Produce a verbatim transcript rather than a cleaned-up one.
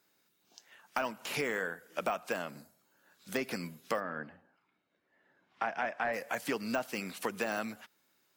I don't care about them. They can burn. I, I, I feel nothing for them.